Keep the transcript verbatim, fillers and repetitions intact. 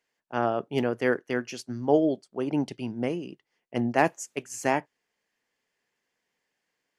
Uh, you know, they're they're just molds waiting to be made, and that's exact